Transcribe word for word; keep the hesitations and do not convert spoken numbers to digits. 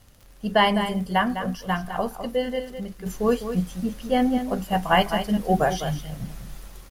Die Beine sind lang und schlank ausgebildet, mit gefurchten Tibien und verbreiterten Oberschenkeln.